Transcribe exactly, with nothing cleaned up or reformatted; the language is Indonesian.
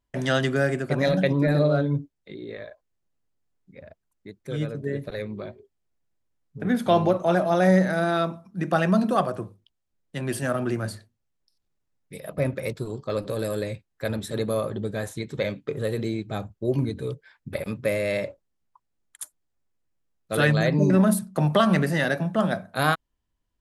kenyal juga gitu kan, enak gitu kan Kenyal-kenyal. Bang. Iya, ya gitu Gitu kalau deh. dari Palembang. Tapi kalau buat Mm-mm. oleh-oleh eh, di Palembang itu apa tuh yang biasanya orang beli Mas? Ya, pempek itu kalau untuk oleh-oleh karena bisa dibawa di bagasi itu pempek saja di vakum gitu, pempek. Kalau Selain yang lain, itu Mas, kemplang ya biasanya ada kemplang nggak?